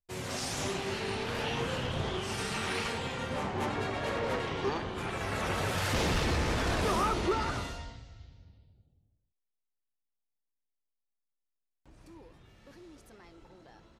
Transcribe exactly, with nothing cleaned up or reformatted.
Du, bring mich zu meinem Bruder.